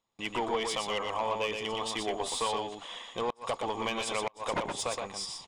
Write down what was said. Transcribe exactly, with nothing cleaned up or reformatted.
You go away somewhere on holidays and you want to see what was sold in the last couple of minutes or the last couple of seconds.